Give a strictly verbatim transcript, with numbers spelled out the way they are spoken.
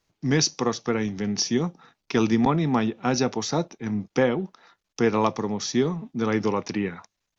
Més pròspera invenció que el dimoni mai haja posat en peu per a la promoció de la idolatria.